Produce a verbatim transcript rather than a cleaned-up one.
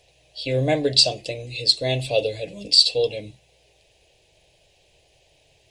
He remembered something his grandfather had once told him.